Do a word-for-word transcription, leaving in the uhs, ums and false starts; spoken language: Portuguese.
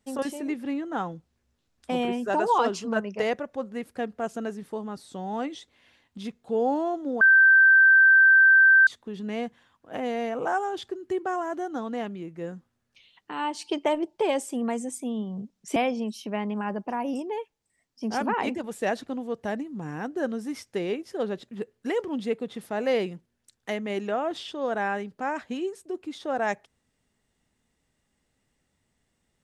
só esse Gente, livrinho, não. Vou é, precisar então da sua ótimo, ajuda amiga. até para poder ficar me passando as informações de como éticos, né? É, lá eu acho que não tem balada, não, né, amiga? Acho que deve ter, assim, mas assim, se a gente estiver animada pra ir, né? A gente vai. Amiga, você acha que eu não vou estar animada nos States? Eu já te- já- Lembra um dia que eu te falei? É melhor chorar em Paris do que chorar aqui.